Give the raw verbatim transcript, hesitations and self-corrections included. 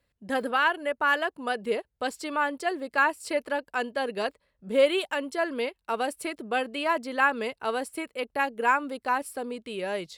धधबार नेपालक मध्य पश्चिमाञ्चल विकास क्षेत्रक अन्तर्गत भेरी अंचलमे अवस्थित बर्दिया जिलामे अवस्थित एकटा ग्राम विकास समिति अछि।